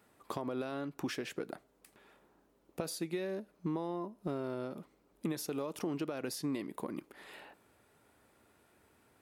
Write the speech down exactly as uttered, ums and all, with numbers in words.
کاملا پوشش بدن. پس دیگه ما این اصطلاحات رو اونجا بررسی نمی کنیم.